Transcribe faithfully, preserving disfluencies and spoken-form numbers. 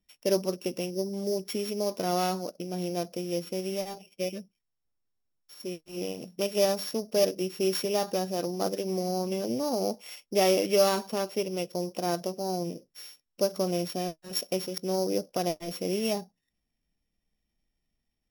pero porque tengo muchísimo trabajo, imagínate, y ese día me queda, sí, me queda súper difícil aplazar un matrimonio, no, ya yo, yo hasta firmé contrato con, pues con esas, esos novios para ese día.